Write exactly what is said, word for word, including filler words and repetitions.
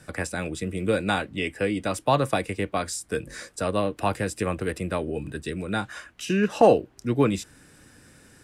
Podcast 按五星评论，那也可以到 Spotify、K K B O X 等找到 Podcast 地方都可以听到我们的节目。那之后如果你